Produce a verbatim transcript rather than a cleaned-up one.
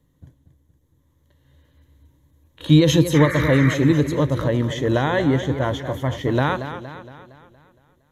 כי יש את צורת החיים שלי וצורת החיים שלה, יש את ההשקפה שלה.